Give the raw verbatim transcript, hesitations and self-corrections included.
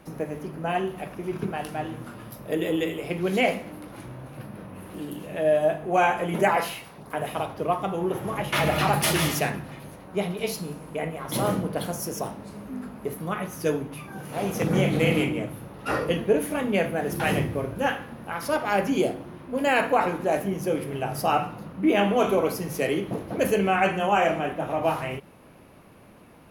سمباثيك مع الاكتيفيتي مع مع الهيدونات وال احد عشر على حركه الرقبه وال اثني عشر على حركه اللسان. يعني ايش يعني اعصاب متخصصه اثني عشر زوج، هاي نسميها جلانيال نيرف. البريفرال نيرف مال سباينال كورد لا، اعصاب عاديه. هناك واحد وثلاثين زوج من الاعصاب بها موتور وسنسري مثل ما عندنا واير مال الكهرباء.